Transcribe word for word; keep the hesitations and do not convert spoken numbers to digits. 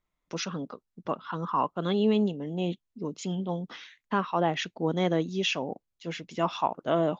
不是很不很好，可能因为你们那有京东，它好歹是国内的一手就是比较好的